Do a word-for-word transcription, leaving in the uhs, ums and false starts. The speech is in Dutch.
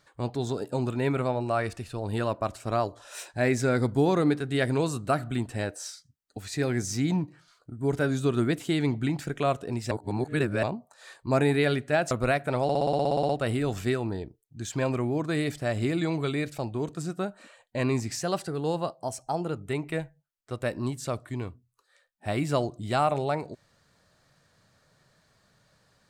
Want onze ondernemer van vandaag heeft echt wel een heel apart verhaal. Hij is uh, geboren met de diagnose dagblindheid. Officieel gezien wordt hij dus door de wetgeving blind verklaard en is hij ook bemoedigd bij aan. Maar in realiteit bereikt hij nog altijd heel veel mee. Dus met andere woorden heeft hij heel jong geleerd van door te zetten en in zichzelf te geloven als anderen denken dat hij het niet zou kunnen. Hij is al jarenlang